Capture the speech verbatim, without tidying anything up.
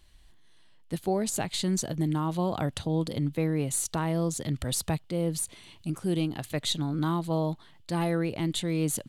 The four sections of the novel are told in various styles and perspectives, including a fictional novel, diary entries,